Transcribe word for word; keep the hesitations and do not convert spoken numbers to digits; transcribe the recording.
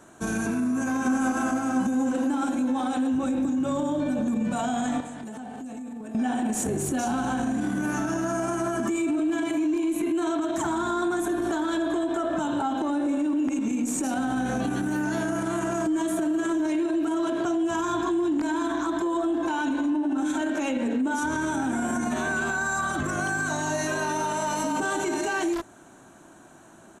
Bulat na iwanan mo'y puno ng lumbay, lahat ngayon wala na saysay. Di mo na inisip na baka masaktan ako kapag ako iyong nilisan. Nasa na ngayon bawat pangako mo na ako ang tanging mo mahal kailanman.